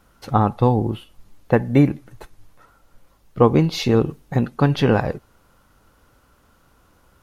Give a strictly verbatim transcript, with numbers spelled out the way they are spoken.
are those that deal with provincial and country life.